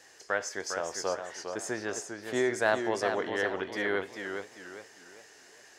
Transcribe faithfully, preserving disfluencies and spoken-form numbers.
express yourself. So this is just a few examples of what you're able to do.